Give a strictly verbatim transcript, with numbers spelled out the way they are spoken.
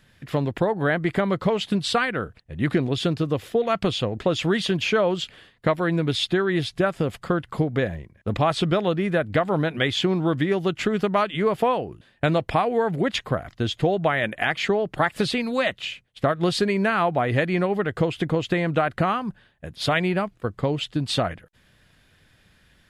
From the program, become a Coast Insider, and you can listen to the full episode, plus recent shows covering the mysterious death of Kurt Cobain, the possibility that government may soon reveal the truth about U F Os, and the power of witchcraft as told by an actual practicing witch. Start listening now by heading over to coast to coast a m dot com and signing up for Coast Insider.